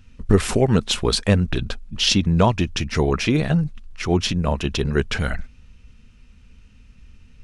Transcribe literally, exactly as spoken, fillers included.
Performance was ended. She nodded to Georgie, and Georgie nodded in return.